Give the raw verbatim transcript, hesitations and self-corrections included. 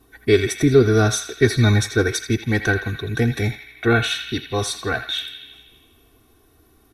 El estilo de Dust es una mezcla de speed metal contundente, thrash y post-grunge.